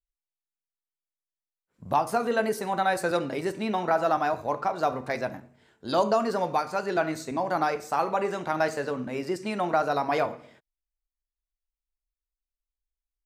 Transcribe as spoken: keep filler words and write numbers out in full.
बाक्सा जिल्लानि सिङाव थानाय सेजौ नैजिस्नि नं राजा लामायाव हरखाब जाब्रबथाय जादों। लकडाउननि समाव बाक्सा जिल्लानि सिङाव थानाय सालबारिजों थांनाय सेजौ नैजिस्नि नं राजा लामायाव